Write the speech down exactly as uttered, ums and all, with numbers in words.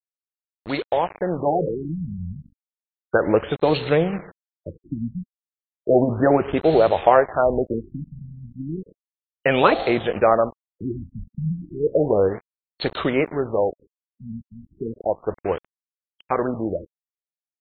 We often go that looks at those dreams, or we deal with people who have a hard time making peace. And like Agent Dunham, we have a way to create results of support. How do we do that?